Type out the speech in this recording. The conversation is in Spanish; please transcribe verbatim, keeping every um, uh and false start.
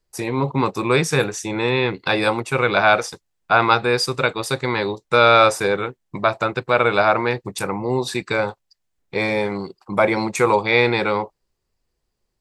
Sí mismo, como tú lo dices, el cine ayuda mucho a relajarse. Además de eso, otra cosa que me gusta hacer bastante para relajarme es escuchar música. Eh, varía mucho los géneros.